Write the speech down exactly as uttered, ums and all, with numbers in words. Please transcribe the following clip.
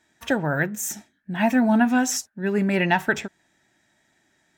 Afterwards, neither one of us really made an effort to